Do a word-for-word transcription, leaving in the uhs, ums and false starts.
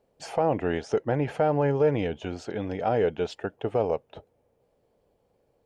foundries that many family lineages in the Aya district developed.